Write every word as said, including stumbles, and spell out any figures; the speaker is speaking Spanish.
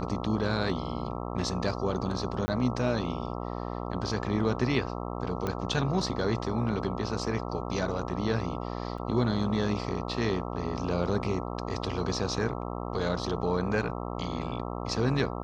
partitura y me senté a jugar con ese programita y empecé a escribir baterías, pero por escuchar música, ¿viste? Uno lo que empieza a hacer es copiar baterías y, y bueno, y un día dije, che, eh, la verdad que esto es lo que sé hacer, voy a ver si lo puedo vender y, y se vendió.